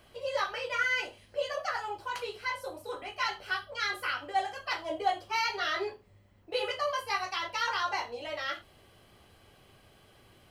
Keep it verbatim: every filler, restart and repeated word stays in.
พี่รับไม่ได้พี่ต้องการลงโทษบีขั้นสูงสุดด้วยการพักงานสามเดือนแล้วก็ตัดเงินเดือนแค่นั้นบีไม่ต้องมาแสดงอาการก้าวร้าวแบบนี้เลยนะ